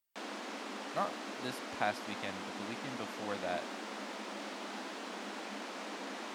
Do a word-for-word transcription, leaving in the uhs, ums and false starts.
Not this past weekend, but the weekend before that.